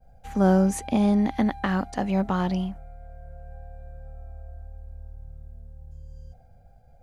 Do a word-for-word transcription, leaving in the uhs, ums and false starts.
flows in and out of your body.